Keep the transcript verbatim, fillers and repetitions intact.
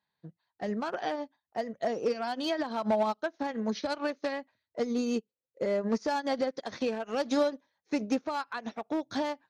المرأة الإيرانية لها مواقفها المشرفة اللي مساندة أخيها الرجل في الدفاع عن حقوقها